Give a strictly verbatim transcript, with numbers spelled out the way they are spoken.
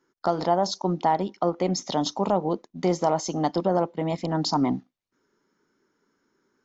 caldrà descomptar-hi el temps transcorregut des de la signatura del primer finançament.